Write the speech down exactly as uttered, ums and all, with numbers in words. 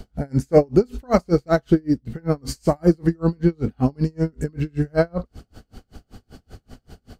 And so this process actually, depending on the size of your images and how many images you have,